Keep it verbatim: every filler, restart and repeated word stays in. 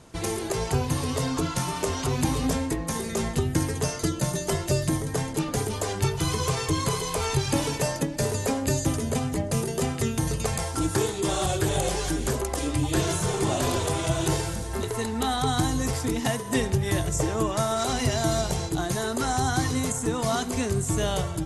سوايا أنا مالي سواك إنسان.